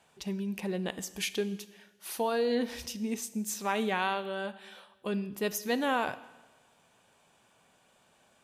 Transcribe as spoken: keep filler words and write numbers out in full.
Terminkalender ist bestimmt voll die nächsten zwei Jahre. Und selbst wenn er